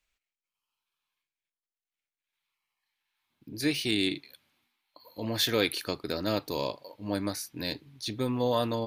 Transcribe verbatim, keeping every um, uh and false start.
ぜひ面白い企画だなとは思いますね。自分もあの